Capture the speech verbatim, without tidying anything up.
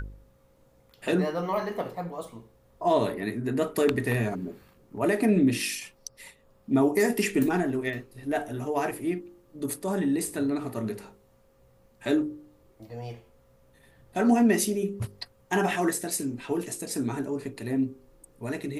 حلو. ده, ده النوع اللي انت بتحبه اصلا. اه يعني ده, ده الطيب بتاعي عامة، ولكن مش ما وقعتش بالمعنى اللي وقعت، لا اللي هو عارف ايه، ضفتها للليسته اللي انا هتارجتها. حلو. جميل. فالمهم يا سيدي، انا بحاول استرسل، حاولت استرسل معاها الاول في الكلام، ولكن